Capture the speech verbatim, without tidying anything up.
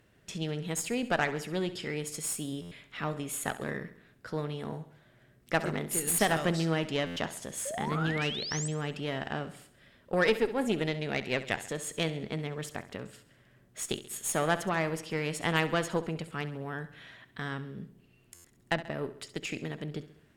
continuing history, but I was really curious to see how these settler colonial governments set up a new idea of justice and right. a new idea, a new idea of, or if it was even a new idea of justice in, in their respective states. So that's why I was curious, and I was hoping to find more um, about the treatment of ind-